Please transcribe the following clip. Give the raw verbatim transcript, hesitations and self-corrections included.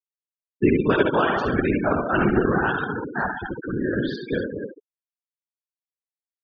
the political activity of underground active careers.